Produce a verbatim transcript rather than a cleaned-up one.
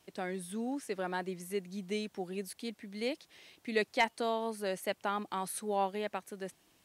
C'est un zoo, c'est vraiment des visites guidées pour éduquer le public. Puis le quatorze septembre, en soirée, à partir de